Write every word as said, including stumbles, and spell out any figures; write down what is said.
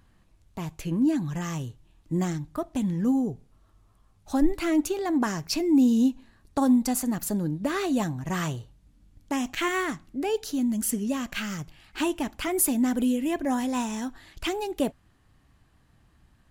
แต่ถึงอย่างไรนางก็เป็นลูกหนทางที่ลำบากเช่นนี้ตนจะสนับสนุนได้อย่างไรแต่ข้าได้เขียนหนังสืออย่าขาดให้กับท่านเสนาบดีเรียบร้อยแล้วทั้งยังเก็บ